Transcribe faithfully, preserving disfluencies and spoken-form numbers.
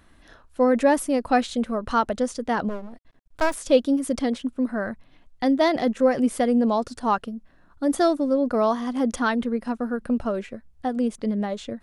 for addressing a question to her papa just at that moment, thus taking his attention from her, and then adroitly setting them all to talking, until the little girl had had time to recover her composure, at least in a measure.